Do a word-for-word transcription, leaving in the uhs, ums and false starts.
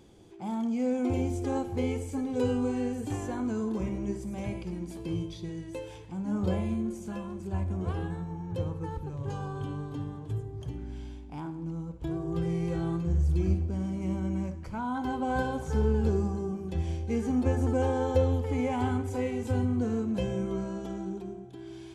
And you're east of East Saint Louis, and the wind is making speeches, and the rain sounds like a round of applause. And Napoleon is weeping in a carnival saloon, his invisible fiancé's in the mirror.